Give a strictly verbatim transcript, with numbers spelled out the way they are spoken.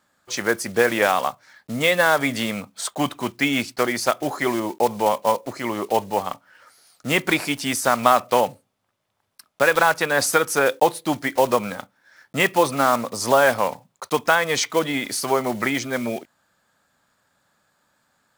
či veci Beliála. Nenávidím skutku tých, ktorí sa uchyľujú od Boha. Uchyľujú od Boha. Neprichytí sa ma to. Prevrátené srdce odstúpi odo mňa. Nepoznám zlého, kto tajne škodí svojmu blížnemu.